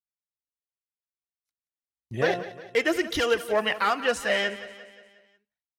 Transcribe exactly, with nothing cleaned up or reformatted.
Yeah. But it doesn't kill it for me. I'm just saying